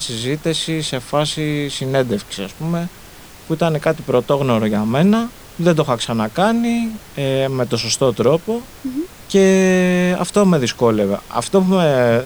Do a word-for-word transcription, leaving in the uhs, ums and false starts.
συζήτηση σε φάση συνέντευξη, ας πούμε, που ήταν κάτι πρωτόγνωρο για μένα, δεν το είχα ξανακάνει ε, με το σωστό τρόπο mm-hmm. και αυτό με δυσκόλευε. Αυτό που με